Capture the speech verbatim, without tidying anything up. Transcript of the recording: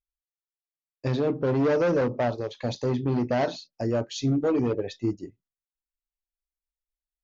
És el període del pas dels castells militars a lloc símbol i de prestigi.